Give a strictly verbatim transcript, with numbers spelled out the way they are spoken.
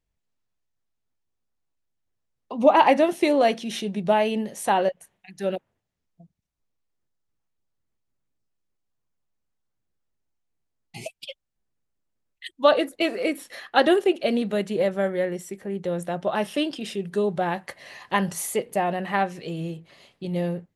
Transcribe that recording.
But I I don't feel like you should be buying salad at McDonald's. But it's it, it's I don't think anybody ever realistically does that. But I think you should go back and sit down and have a, you know,